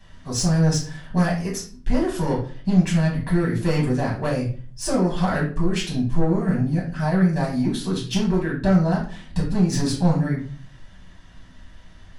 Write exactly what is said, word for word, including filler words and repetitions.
Well, Silas, why, it's pitiful him trying to curry favor that way. So hard-pushed and poor, and yet hiring that useless Jupiter Dunlap to please his ornery